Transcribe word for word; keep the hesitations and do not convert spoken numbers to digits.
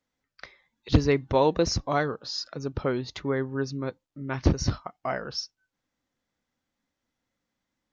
It is a bulbous iris as opposed to a rhizomatous iris.